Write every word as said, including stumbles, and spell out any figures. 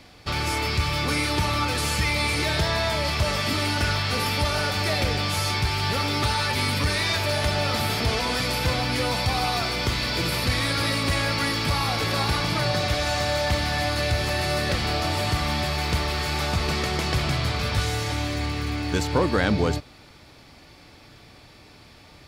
This program was